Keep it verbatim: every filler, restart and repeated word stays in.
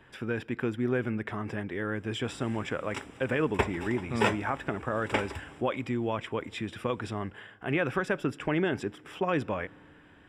for this because we live in the content era. There's just so much like available to you, really. Mm. So you have to kind of prioritize what you do watch, what you choose to focus on. And yeah, the first episode's twenty minutes. It flies by.